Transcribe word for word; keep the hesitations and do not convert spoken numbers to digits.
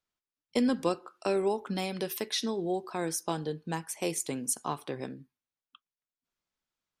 In the book, O'Rourke named a fictional war correspondent, Max Hastings, after him.